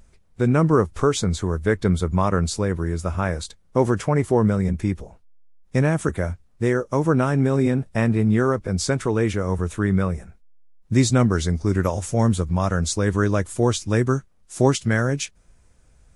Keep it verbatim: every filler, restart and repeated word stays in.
The number of persons who are victims of modern slavery is the highest, over twenty-four million people. In Africa, they are over nine million, and in Europe and Central Asia over three million. These numbers included all forms of modern slavery like forced labor, forced marriage,